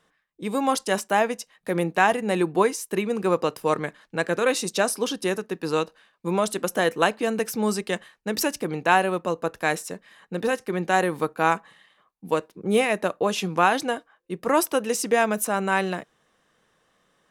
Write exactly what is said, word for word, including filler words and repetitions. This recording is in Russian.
И вы можете оставить комментарий на любой стриминговой платформе, на которой сейчас слушаете этот эпизод. Вы можете поставить лайк в Яндекс.Музыке, написать комментарий в Apple подкасте, написать комментарий в ВК. Вот, мне это очень важно и просто для себя эмоционально.